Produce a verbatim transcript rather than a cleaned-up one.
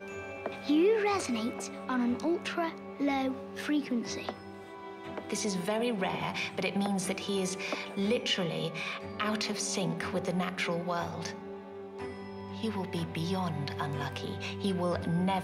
You resonate on an ultra-low frequency. This is very rare, but it means that he is literally out of sync with the natural world. He will be beyond unlucky. He will never